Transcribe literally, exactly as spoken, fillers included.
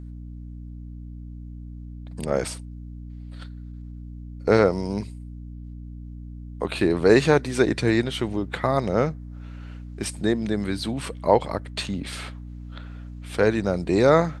Nice. Ähm, okay, welcher dieser italienischen Vulkane ist neben dem Vesuv auch aktiv? Ferdinandea,